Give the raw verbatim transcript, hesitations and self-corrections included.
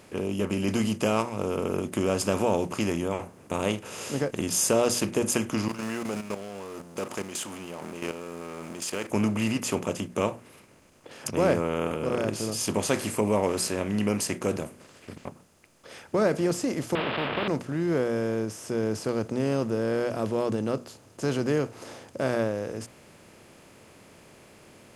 Euh, il y avait les deux guitares euh, que Aznavour a repris d'ailleurs, pareil. Okay. Et ça, c'est peut-être celle que je joue le mieux maintenant, euh, d'après mes souvenirs. Mais, euh, mais c'est vrai qu'on oublie vite si on pratique pas. Et, ouais. Euh, ouais c'est, c'est pour ça qu'il faut avoir, c'est un minimum ses codes. Ouais, et puis aussi, il ne faut, faut pas non plus euh, se, se retenir d'avoir des notes. Tu sais, je veux dire... Euh,